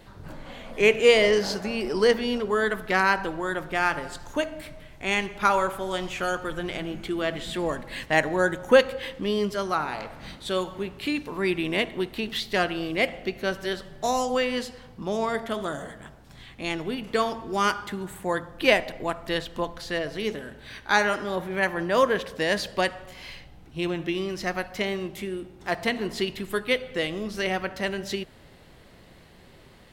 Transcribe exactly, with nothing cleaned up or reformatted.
It is the living Word of God. The Word of God is quick and powerful and sharper than any two-edged sword. That word quick means alive. So we keep reading it, we keep studying it, because there's always more to learn. And we don't want to forget what this book says either. I don't know if you've ever noticed this, but human beings have a, tend to, a tendency to forget things. They have a tendency